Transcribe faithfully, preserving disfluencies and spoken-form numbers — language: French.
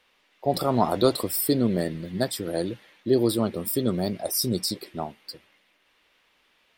Contrairement à d'autres phénomènes naturels, l'érosion est un phénomène à cinétique lente.